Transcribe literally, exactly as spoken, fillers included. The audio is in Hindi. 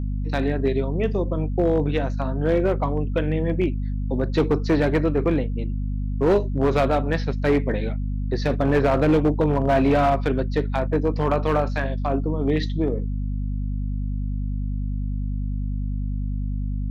थालियां दे रहे होंगे तो अपन को भी आसान रहेगा काउंट करने में भी, और बच्चे खुद से जाके तो देखो लेंगे नहीं, तो वो ज्यादा अपने सस्ता ही पड़ेगा। जैसे अपन ने ज्यादा लोगों को मंगा लिया फिर बच्चे खाते तो थोड़ा थोड़ा सा है, फालतू में वेस्ट भी हो।